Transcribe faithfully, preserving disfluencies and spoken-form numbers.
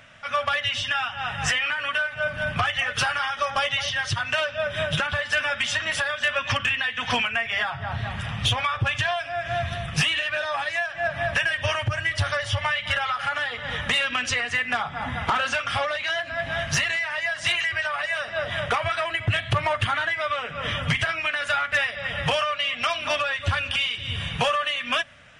बायदिसिना जेंना नुदों बायदि जानो हागौ बायदिसिना सानदों नाथाय जोंहा बिसोरनि सायाव जेबो खुद्रिनाय दुखु मोननाय गैया समा फैदों जि लेभेलाव हायो दिनै बर'फोरनि थाखाय समायखिरा लाखानाय बेयो मोनसे एजेन्डा आरो जों खावलायगोन जेरै हायो जि लेभेलाव हायो गावबा गावनि प्लेटफर्माव थानानैबाबो बिथांमोना जाहाथे बर'नि नंगुबै थांखि बर'नि